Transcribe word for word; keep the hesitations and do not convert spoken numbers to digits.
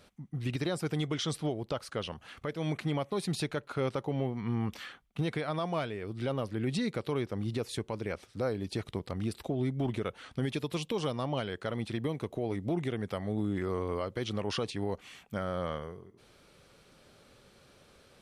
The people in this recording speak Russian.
вегетарианство — это не большинство, вот так скажем. Поэтому мы к ним относимся как к такому, к некой аномалии для нас, для людей, которые там едят все подряд, да, или тех, кто там ест колы и бургеры. Но ведь это тоже, тоже аномалия, кормить ребенка колой и бургерами, там, и, опять же, нарушать его...